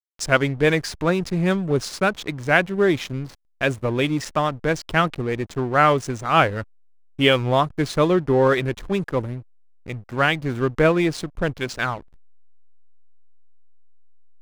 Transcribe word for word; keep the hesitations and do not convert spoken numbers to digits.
having been explained to him with such exaggerations as the ladies thought best calculated to rouse his ire, he unlocked the cellar door in a twinkling, and dragged his rebellious apprentice out.